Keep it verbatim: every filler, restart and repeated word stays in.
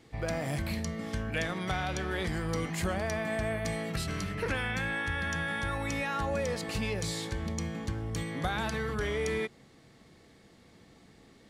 Back down by the railroad tracks, now we always kiss by the rail.